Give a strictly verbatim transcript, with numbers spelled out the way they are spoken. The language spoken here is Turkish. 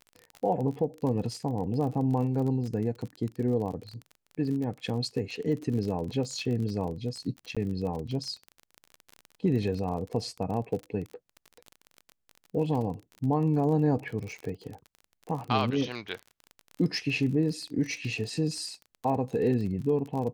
Orada toplanırız, tamam mı? Zaten mangalımızı da yakıp getiriyorlar bizim. Bizim yapacağımız tek şey etimizi alacağız, şeyimizi alacağız, içeceğimizi alacağız. Gideceğiz abi tası tarağı toplayıp. O zaman mangala ne atıyoruz peki? Tahmini abi şimdi. üç kişi biz, üç kişi siz. Artı Ezgi dört, artı